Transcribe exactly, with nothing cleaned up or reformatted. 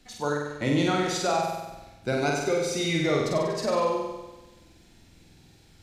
expert and you know your stuff, then let's go see you go toe to toe